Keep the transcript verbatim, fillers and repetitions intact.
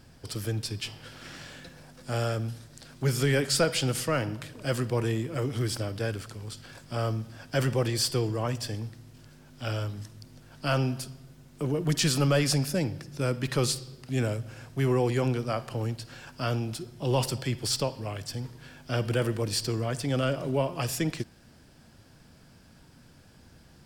to vintage. Um, with the exception of Frank, everybody, oh, who is now dead, of course, um, everybody is still writing, um, and which is an amazing thing, uh, because, you know, we were all young at that point, and a lot of people stopped writing, uh, but everybody's still writing, and I, what I think